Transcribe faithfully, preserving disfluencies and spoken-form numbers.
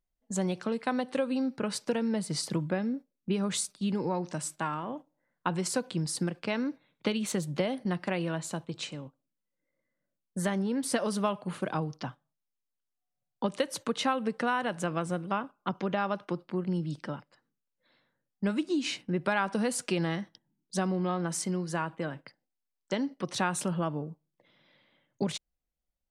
Za několikametrovým prostorem mezi srubem, v jehož stínu u auta stál, a vysokým smrkem, který se zde na kraji lesa tyčil. Za ním se ozval kufr auta. Otec počal vykládat zavazadla a podávat podpůrný výklad. No vidíš, vypadá to hezky, ne? Zamumlal na synův zátylek. Ten potřásl hlavou.